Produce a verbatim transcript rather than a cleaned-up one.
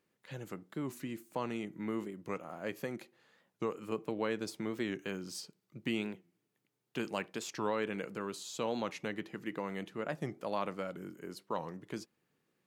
kind of a goofy, funny movie, but I think the the, the way this movie is being de- like destroyed, and it, there was so much negativity going into it, I think a lot of that is, is wrong, because